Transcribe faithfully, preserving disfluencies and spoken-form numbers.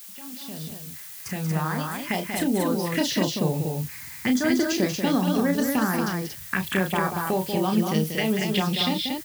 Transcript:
Turn right, head towards Cushill. Enjoy the trip along the riverside. After about four kilometres, there is a junction.